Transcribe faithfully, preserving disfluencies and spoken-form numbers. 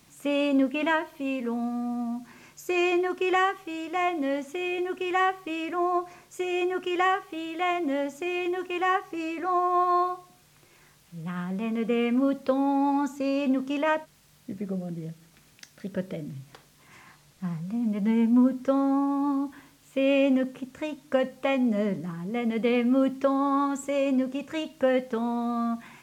C'est nous qui la filons, c'est nous qui la filaine, c'est nous qui la filons, c'est nous qui la filaine, c'est nous qui la filons. La laine des moutons, c'est nous qui la... Je ne sais plus comment dire. Tricotaine. La laine des moutons, c'est nous qui tricotons. La laine des moutons, c'est nous qui tricotons.